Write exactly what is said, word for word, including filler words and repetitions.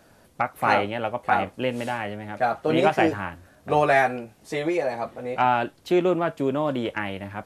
ปลั๊กไฟเงี้ยเราก็ไปเล่นไม่ได้ใช่ไหมครับตัวนี้ก็ใส่ถ่านโรแลนด์ซีรีส์อะไรครับอันนี้ชื่อรุ่นว่า Juno ดี ไอ นะครับ